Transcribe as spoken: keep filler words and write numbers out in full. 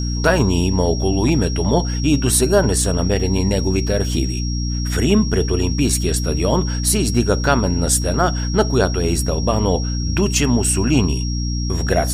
Тайни има около името му и досега не са намерени неговите архиви. В Рим, пред Олимпийския стадион, се издига каменна стена, на която е издълбано Дуче Мусолини. В град